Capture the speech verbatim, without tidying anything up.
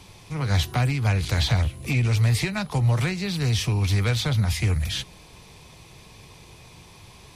Gaspar y Baltasar, y los menciona como reyes de sus diversas naciones.